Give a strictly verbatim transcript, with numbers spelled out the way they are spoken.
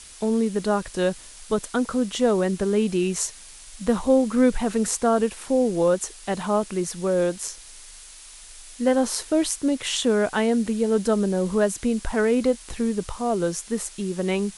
Only the doctor, but Uncle Joe and the ladies, the whole group having started forward at Hartley's words. "Let us first make sure I am the yellow domino who has been paraded through the parlors this evening,"